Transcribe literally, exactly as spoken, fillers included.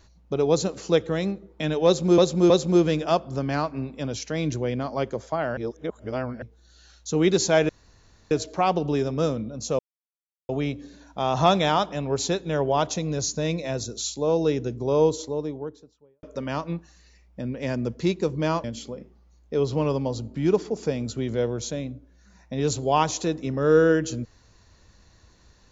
but it wasn't flickering, and it was, move, was, move, was moving up the mountain in a strange way, not like a fire. So we decided it's probably the moon. And so we uh, hung out, and we're sitting there watching this thing as it slowly, the glow slowly works its way up the mountain, and, and the peak of Mount eventually. It was one of the most beautiful things we've ever seen. And you just watched it emerge and